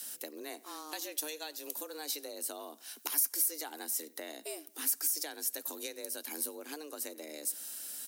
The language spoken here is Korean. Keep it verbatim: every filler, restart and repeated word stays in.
때문에 아. 사실 저희가 지금 코로나 시대에서 마스크 쓰지 않았을 때 네. 마스크 쓰지 않았을 때 거기에 대해서 단속을 하는 것에 대해서